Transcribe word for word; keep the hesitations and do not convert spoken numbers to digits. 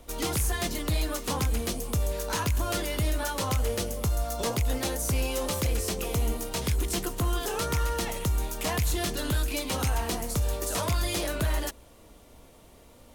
You signed your name upon it, I put it in my wallet, hoping I'd see your face again. We took a Polaroid, captured the look in your eyes. It's only a matter